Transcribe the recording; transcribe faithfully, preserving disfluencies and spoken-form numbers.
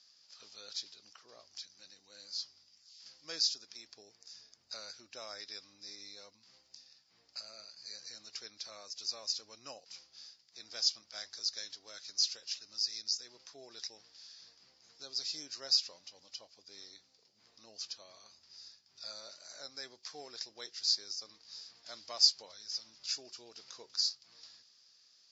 perverted and corrupt in many ways. Most of the people uh, who died in the um, uh, in the Twin Towers disaster were not investment bankers going to work in stretch limousines. They were poor little... There was a huge restaurant on the top of the North Tower, uh, and they were poor little waitresses and, and busboys and short-order cooks.